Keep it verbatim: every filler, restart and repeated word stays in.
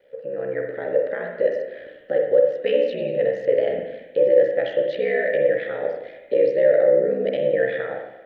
On your private practice, like what space are you going to sit in? Is it a special chair in your house? Is there a room in your house